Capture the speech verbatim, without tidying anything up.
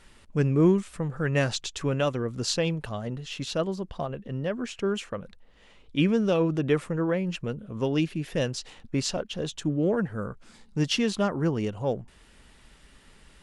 When moved from her nest to another of the same kind, she settles upon it and never stirs from it, even though the different arrangement of the leafy fence be such as to warn her that she is not really at home.